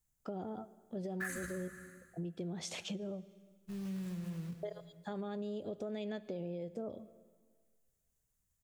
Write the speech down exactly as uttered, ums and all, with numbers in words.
がお邪魔女見てましたけど、うん、たまに大人になってみると